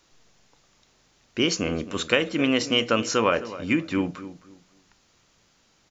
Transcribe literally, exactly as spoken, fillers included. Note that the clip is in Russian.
песня не пускайте меня с ней танцевать youtube